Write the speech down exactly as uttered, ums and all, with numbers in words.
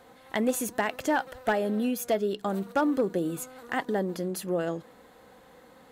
And this is backed up by a new study on bumblebees at London's Royal.